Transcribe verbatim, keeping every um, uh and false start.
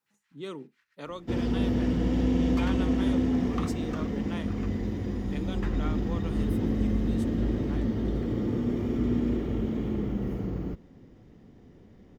yeru e roggere nayo kadi galam nayo polisi rawɓe nayo ɓe ganduɗa goto hen fof jibini suudu nayo